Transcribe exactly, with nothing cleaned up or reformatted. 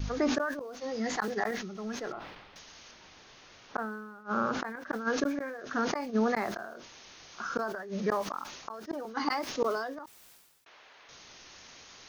我被遮住，我现在已经想不起来是什么东西了。嗯、呃，反正可能就是可能带牛奶的喝的饮料吧。哦，对，我们还煮了肉。